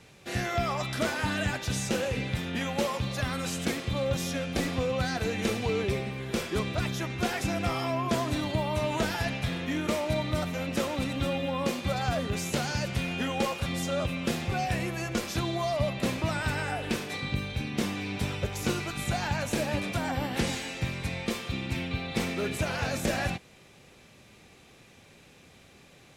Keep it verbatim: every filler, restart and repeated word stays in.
The ties that